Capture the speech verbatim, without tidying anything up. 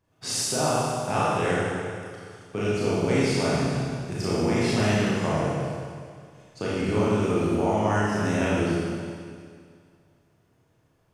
stuff out there, but it's a wasteland. It's a wasteland of product. It's like you go into those Walmarts and they have those